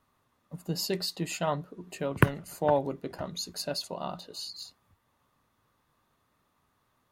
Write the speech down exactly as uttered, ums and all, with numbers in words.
Of the six Duchamp children, four would become successful artists.